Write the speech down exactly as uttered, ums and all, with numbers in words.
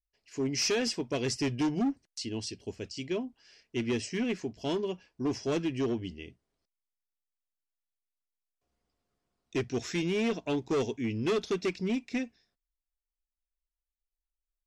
Il faut une chaise, il ne faut pas rester debout, sinon c'est trop fatigant. Et bien sûr, il faut prendre l'eau froide du robinet. Et pour finir, encore une autre technique.